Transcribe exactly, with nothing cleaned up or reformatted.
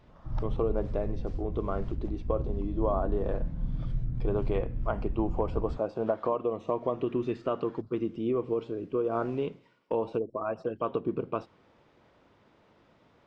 non solo nel tennis appunto, ma in tutti gli sport individuali, e credo che anche tu forse possa essere d'accordo. Non so quanto tu sei stato competitivo forse nei tuoi anni, o se lo fai, se l'hai fatto più per passione.